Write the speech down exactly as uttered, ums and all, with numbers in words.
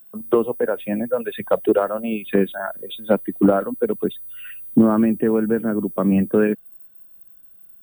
dos operaciones donde se capturaron y se, se desarticularon, pero pues nuevamente vuelve el reagrupamiento de